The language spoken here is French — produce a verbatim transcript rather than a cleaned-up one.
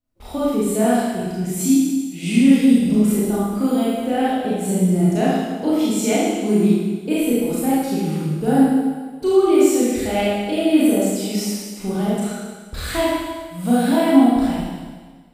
Professeur est aussi jury, donc c'est un correcteur examinateur officiel, oui oui, et c'est pour ça qu'il vous donne tous les secrets et les astuces pour être prêt, vraiment prêt.